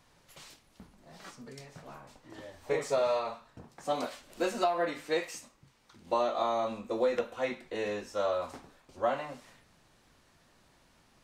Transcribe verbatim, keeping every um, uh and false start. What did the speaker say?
Yeah, some big ass flies. Yeah. Fix uh some. This is already fixed, but um the way the pipe is uh running,